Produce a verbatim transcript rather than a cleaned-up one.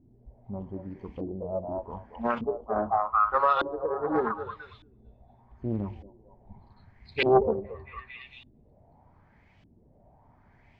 Medyo dito pa yung mga dito. Namaan ko sa ulo. Sino?